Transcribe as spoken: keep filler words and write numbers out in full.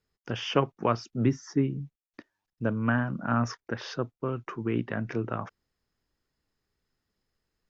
The shop was busy. The man asked the shepherd to wait until the afternoon.